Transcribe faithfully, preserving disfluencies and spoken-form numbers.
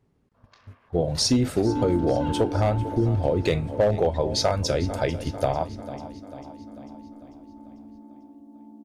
黃師傅去黃竹坑觀海徑幫個後生仔睇跌打